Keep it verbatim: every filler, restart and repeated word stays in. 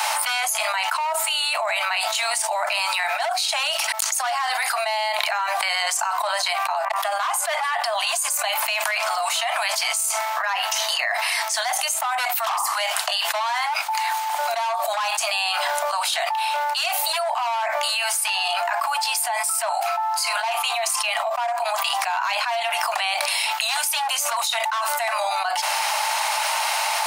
this in my coffee or in my juice or in your milkshake. So I highly recommend um, this uh, collagen powder. The last but not the least is my favorite lotion, which is right here. So let's get started first with Avon Milk Whitening Lotion. If you are using Akuji Sun Soap to lighten your skin o para pumuti ka, I highly recommend using this lotion after mong mag